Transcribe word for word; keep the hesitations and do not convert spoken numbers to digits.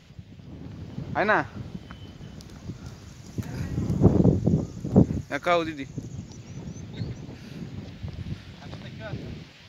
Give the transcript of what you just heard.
है ना? या का हो दीदी?